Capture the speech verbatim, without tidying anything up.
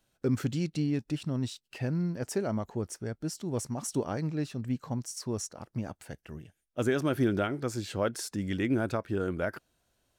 Ähm, für die, die dich noch nicht kennen, erzähl einmal kurz, wer bist du, was machst du eigentlich und wie kommt es zur Start Me Up Factory? Also erstmal vielen Dank, dass ich heute die Gelegenheit habe, hier im Werk